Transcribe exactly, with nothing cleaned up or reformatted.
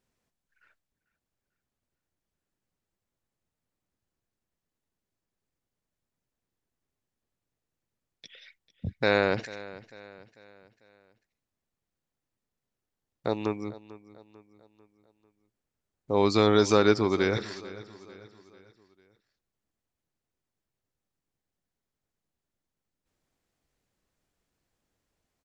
He, anladım. Ha, o zaman rezalet olur ya.